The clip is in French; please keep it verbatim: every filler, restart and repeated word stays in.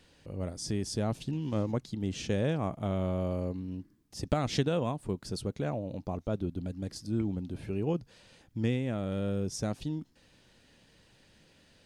Voilà, c'est, c'est un film, euh, moi, qui m'est cher. Euh, c'est pas un chef-d'œuvre, il hein, faut que ça soit clair. On ne parle pas de, de Mad Max deux ou même de Fury Road. Mais euh, c'est un film